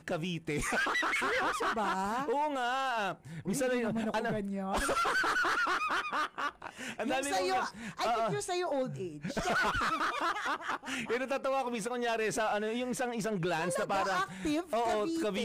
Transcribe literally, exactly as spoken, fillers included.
Cavite. Seryoso ba? Oo nga. Misa na yun. Ano? Ganyan. Yung sa'yo, I think uh, yung sa'yo old age. Yung natatawa ko, minsan kunyari, sa, ano, yung isang isang glance na parang, active, oh, Cavite.